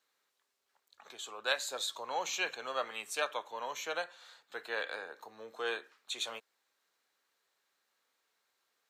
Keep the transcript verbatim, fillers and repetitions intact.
che solo Dessers conosce, che noi abbiamo iniziato a conoscere, perché eh, comunque ci siamo